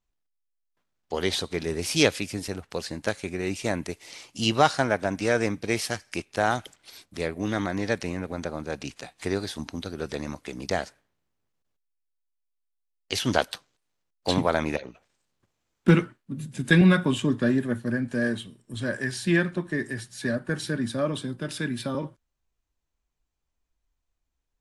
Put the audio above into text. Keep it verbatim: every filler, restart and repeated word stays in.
por eso que le decía, fíjense los porcentajes que le dije antes, y bajan la cantidad de empresas que está de alguna manera teniendo cuenta contratista. Creo que es un punto que lo tenemos que mirar. Es un dato, como sí. para mirarlo. Pero tengo una consulta ahí referente a eso. O sea, ¿es cierto que se ha tercerizado o se ha tercerizado